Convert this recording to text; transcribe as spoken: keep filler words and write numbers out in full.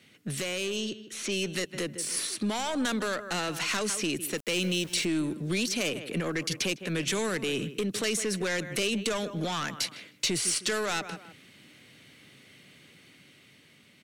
they see that the small number of House seats that they need to retake in order to take the majority in places where they don't want to stir up